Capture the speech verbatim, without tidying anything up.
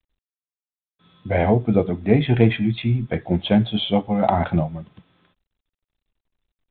Wij hopen dat ook deze resolutie bij consensus zal worden aangenomen.